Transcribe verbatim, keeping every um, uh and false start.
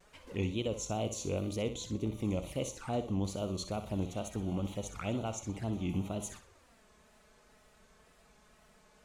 äh, jederzeit ähm, selbst mit dem Finger festhalten muss. Also es gab keine Taste, wo man fest einrasten kann, jedenfalls